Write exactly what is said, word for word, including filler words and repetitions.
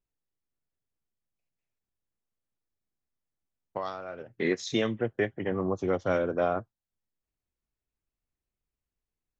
Joder, la verdad es que yo siempre estoy escuchando música, o sea, de verdad.